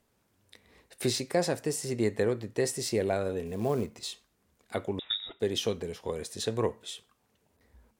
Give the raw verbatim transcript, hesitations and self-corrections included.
Φυσικά σε αυτές τις ιδιαιτερότητές της η Ελλάδα δεν είναι μόνη της. Ακολουθούν περισσότερες χώρες της Ευρώπης.